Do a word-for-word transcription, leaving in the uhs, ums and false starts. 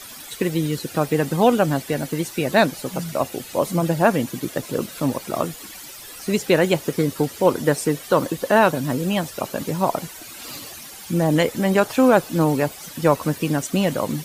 skulle vi ju såklart vilja behålla de här spelarna, för vi spelar ändå så pass bra fotboll så man behöver inte byta klubb från vårt lag. Så vi spelar jättefin fotboll dessutom utöver den här gemenskapen vi har. Men, men jag tror att nog att jag kommer finnas med dem